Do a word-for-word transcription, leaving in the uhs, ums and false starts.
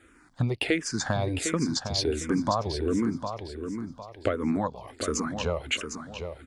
And the case has had, in some instances, been bodily removed by the Morlocks, as I judged.